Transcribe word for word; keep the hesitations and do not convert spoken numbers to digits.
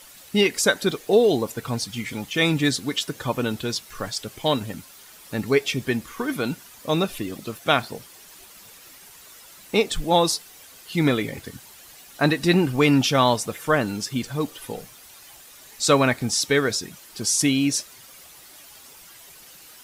He accepted all of the constitutional changes which the Covenanters pressed upon him, and which had been proven on the field of battle. It was humiliating, and it didn't win Charles the friends he'd hoped for. So when a conspiracy to seize